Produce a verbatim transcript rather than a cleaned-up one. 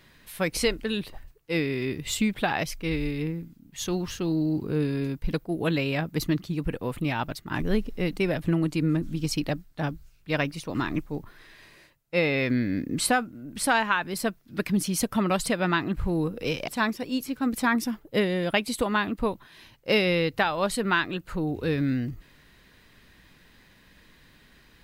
for eksempel øh, sygeplejerske, sosu, øh, pædagoger, lærer, hvis man kigger på det offentlige arbejdsmarked. Ikke? Det er i hvert fald nogle af dem, vi kan se, der, der bliver rigtig stor mangel på. Øhm, så, så har vi, så, hvad kan man sige, så kommer der også til at være mangel på øh, kompetencer, I T-kompetencer, øh, rigtig stor mangel på. Øh, der er også mangel på... Øh,